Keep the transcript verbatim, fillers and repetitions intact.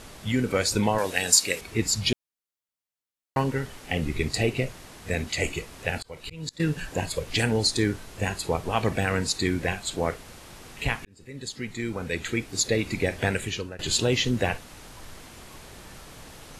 universe, the moral landscape. It's just stronger, and you can take it, then take it. That's what kings do. That's what generals do. That's what robber barons do. That's what captains of industry do when they tweak the state to get beneficial legislation. That